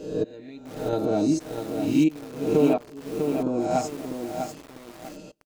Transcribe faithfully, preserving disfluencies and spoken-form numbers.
realista y